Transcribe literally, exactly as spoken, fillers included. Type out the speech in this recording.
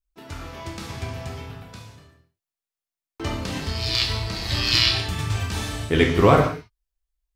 Electroarc.